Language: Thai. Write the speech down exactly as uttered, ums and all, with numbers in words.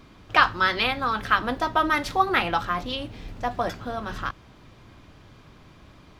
กลับมาแน่นอนค่ะมันจะประมาณช่วงไหนหรอคะที่จะเปิดเพิ่มอะค่ะ